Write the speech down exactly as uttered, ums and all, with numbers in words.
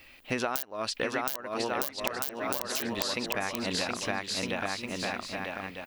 His eye lost every particle of light, seemed to sink back and down, back and back and down.